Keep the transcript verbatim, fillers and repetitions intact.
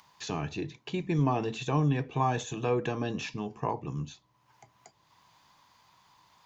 excited, keep in mind that it only applies to low-dimensional problems.